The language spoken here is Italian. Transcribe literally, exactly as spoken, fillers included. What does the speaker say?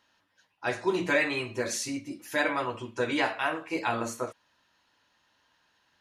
Alcuni treni Intercity fermano tuttavia anche alla stazione.